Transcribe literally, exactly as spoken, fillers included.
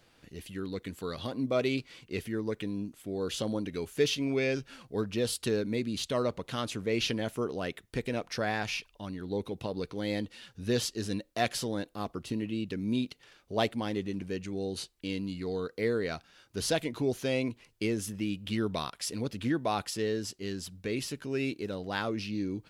If you're looking for a hunting buddy, if you're looking for someone to go fishing with, or just to maybe start up a conservation effort like picking up trash on your local public land, this is an excellent opportunity to meet like-minded individuals in your area. The second cool thing is the Gearbox. And what the Gearbox is, is basically it allows you